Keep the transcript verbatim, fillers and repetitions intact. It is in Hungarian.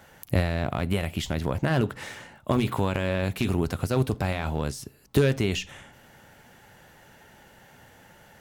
A gyerek is nagy volt náluk. Amikor kigurultak az autópályához, töltés,